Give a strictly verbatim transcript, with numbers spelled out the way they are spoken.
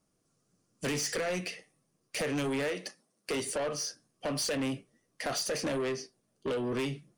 Frithgraig, Cernywiaid, Geuffordd, Pontsenni, Castell Newydd, Lowri,